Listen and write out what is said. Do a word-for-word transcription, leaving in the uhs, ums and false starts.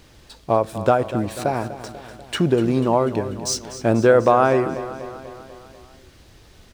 of dietary fat to the lean organs, and thereby